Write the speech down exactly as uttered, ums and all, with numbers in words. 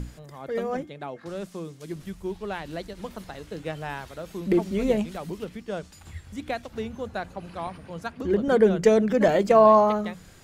Họ tấn công trận đầu của đối phương và dùng chiêu cuối của La lấy cho mất thanh tẩy từ Gala và đối phương Điệp không có những đầu bước lên phía trên. Zika tốc biến của anh ta không có một con rắc bước lính ở đường trên cứ để cho